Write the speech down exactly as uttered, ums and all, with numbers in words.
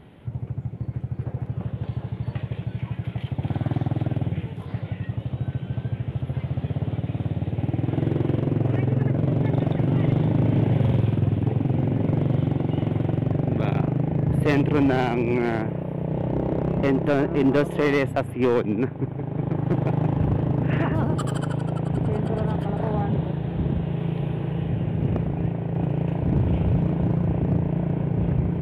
Sentro ng uh, industrialisasyon. Sentro ng Palawan.